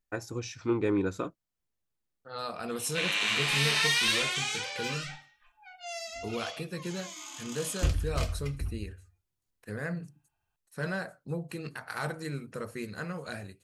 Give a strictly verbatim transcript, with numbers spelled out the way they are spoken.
عايز تخش فنون جميلة صح؟ اه انا بس انا جت جت في دماغي فكرة دلوقتي انت بتتكلم. هو كده كده هندسة فيها اقسام كتير، تمام. فانا ممكن اعرضي الطرفين انا واهلي.